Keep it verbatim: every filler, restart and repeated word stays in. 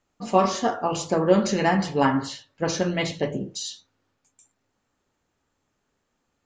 Força els taurons grans blancs, però són més petits.